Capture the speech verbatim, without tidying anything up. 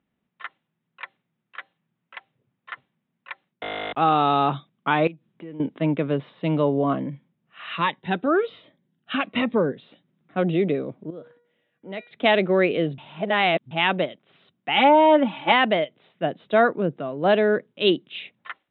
Uh, I didn't think of a single one. Hot peppers? Hot peppers. How'd you do? Ugh. Next category is bad habits. Bad habits that start with the letter H.